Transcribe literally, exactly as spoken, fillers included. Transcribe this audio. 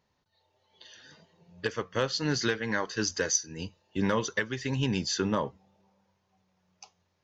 If a person is living out his destiny, he knows everything he needs to know.